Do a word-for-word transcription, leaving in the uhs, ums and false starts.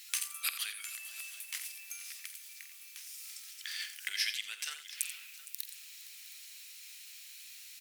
après eux. Le jeudi matin,